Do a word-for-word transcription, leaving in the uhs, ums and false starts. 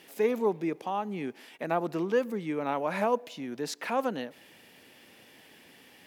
Favor will be upon you, and I will deliver you, and I will help you. This covenant